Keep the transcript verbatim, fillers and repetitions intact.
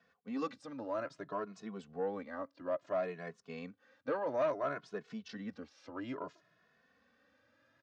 When you look at some of the lineups that Garden City was rolling out throughout Friday night's game, there were a lot of lineups that featured either three or four